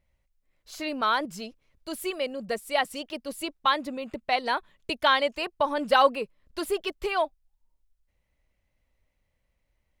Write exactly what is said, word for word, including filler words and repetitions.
ਸ੍ਰੀਮਾਨ ਜੀ, ਤੁਸੀਂ ਮੈਨੂੰ ਦੱਸਿਆ ਸੀ ਕੀ ਤੁਸੀਂ ਪੰਜ ਮਿੰਟ ਪਹਿਲਾਂ ਟਿਕਾਣੇ 'ਤੇ ਪਹੁੰਚ ਜਾਓਗੇ। ਤੁਸੀਂ ਕਿੱਥੇ ਹੋ?